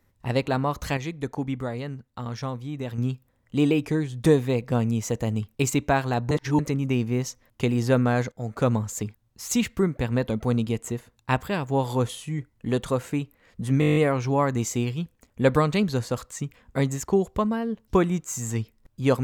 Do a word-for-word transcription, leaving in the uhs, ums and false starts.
Avec la mort tragique de Kobe Bryant en janvier dernier, les Lakers devaient gagner cette année. Et c'est par la bouche d'Anthony Davis que les hommages ont commencé. Si je peux me permettre un point négatif, après avoir reçu le trophée du meilleur joueur des séries, LeBron James a sorti un discours pas mal politisé. Il a